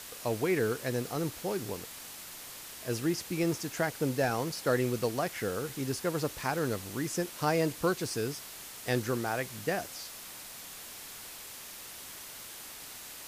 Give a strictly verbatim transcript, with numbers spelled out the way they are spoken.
a waiter, and an unemployed woman. As Reese begins to track them down, starting with the lecturer, he discovers a pattern of recent high-end purchases and dramatic deaths.